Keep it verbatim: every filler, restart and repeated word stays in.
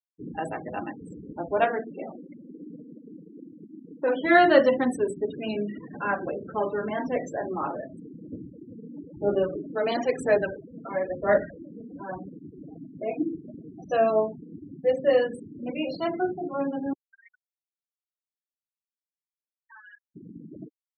as academics, of whatever scale. So here are the differences between um, what's called romantics and moderates. So the romantics are the are the dark um, thing. So this is maybe should I close the door?